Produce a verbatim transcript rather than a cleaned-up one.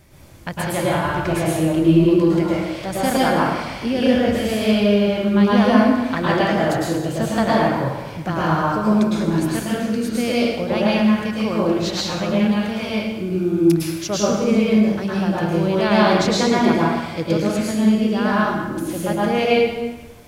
Atzeratik egin dute. Eta zer da, I R P C mailan aldaketa batzuk, eta zertarako. Ba, kontu mazterratu dituzte orain arteko, orain arte sortu diren hainbat egoera etxetan eta etortzen ari dira zenbate